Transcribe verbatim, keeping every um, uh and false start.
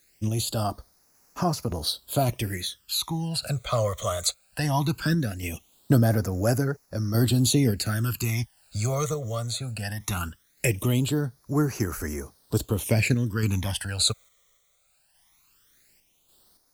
stop. Hospitals, factories, schools, and power plants, they all depend on you. No matter the weather, emergency, or time of day, you're the ones who get it done. At Grainger, we're here for you with professional-grade industrial support.